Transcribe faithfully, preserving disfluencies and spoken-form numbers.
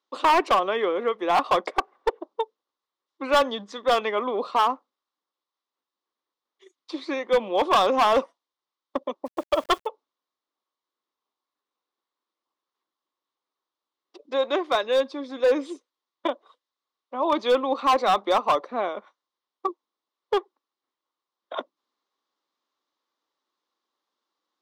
哈长得有的时候比他好看，不知道你知不知道那个鹿哈，就是一个模仿他的。对对，反正就是类似。然后我觉得鹿哈长得比较好看。